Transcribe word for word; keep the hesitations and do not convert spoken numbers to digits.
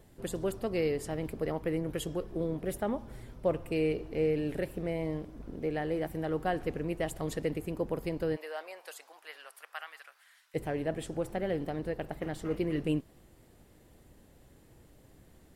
Presupuesto que saben que podíamos pedir un, un préstamo porque el régimen de la ley de Hacienda Local te permite hasta un setenta y cinco por ciento de endeudamiento si cumples los tres parámetros de estabilidad presupuestaria. El Ayuntamiento de Cartagena solo tiene el veinte por ciento.